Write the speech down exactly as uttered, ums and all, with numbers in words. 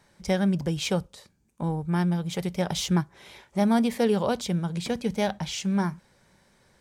יותר מתביישות, או מה מרגישות יותר אשמה. זה היה מאוד יפה לראות שהן מרגישות יותר אשמה.